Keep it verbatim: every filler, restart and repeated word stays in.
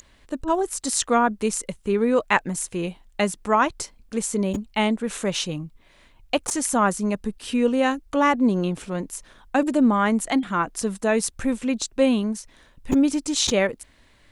The poets described this ethereal atmosphere as bright, glistening, and refreshing, exercising a peculiar, gladdening influence over the minds and hearts of those privileged beings permitted to share it.